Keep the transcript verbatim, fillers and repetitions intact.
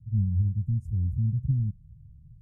neunhundertzwölfhundert Meter.